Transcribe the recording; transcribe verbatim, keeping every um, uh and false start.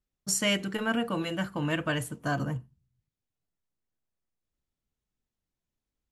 No sé, ¿tú qué me recomiendas comer para esta tarde?